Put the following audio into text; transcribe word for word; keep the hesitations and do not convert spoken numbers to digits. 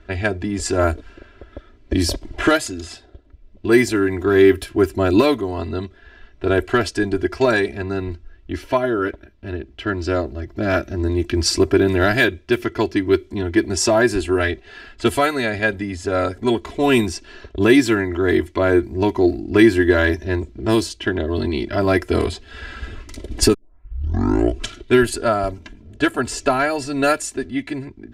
I had these uh, these presses laser engraved with my logo on them that I pressed into the clay, and then you fire it and it turns out like that, and then you can slip it in there. I had difficulty with you know getting the sizes right, so finally I had these uh, little coins laser engraved by a local laser guy, and those turned out really neat. I like those. So there's uh, different styles of nuts that you can